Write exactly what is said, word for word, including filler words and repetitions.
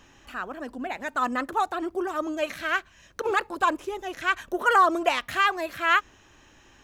ถามว่าทำไมกูไม่แดกตอนนั้นก็เพราะตอนนั้นกูรอมึงไงคะก็มึงนัดกูตอนเที่ยงไงคะกูก็รอมึงแดกข้าวไงคะ